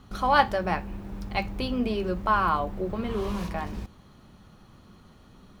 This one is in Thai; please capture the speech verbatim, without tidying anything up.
เขาอาจจะแบบ acting ดีหรือเปล่ากูก็ไม่รู้เหมือนกัน